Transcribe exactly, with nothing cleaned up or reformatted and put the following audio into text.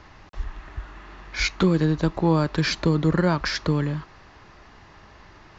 что это ты такое ты что дурак что ли